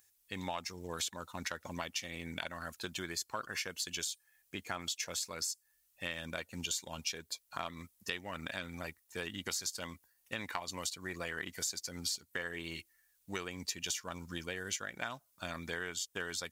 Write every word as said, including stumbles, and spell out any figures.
a module or a smart contract on my chain. I don't have to do these partnerships. It just becomes trustless, and I can just launch it um, day one. And like the ecosystem in Cosmos, the Relayer ecosystem is very willing to just run relayers right now. Um, there is there is like